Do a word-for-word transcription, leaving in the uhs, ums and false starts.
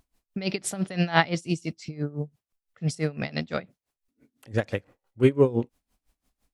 make it something that is easy to consume and enjoy. Exactly. We will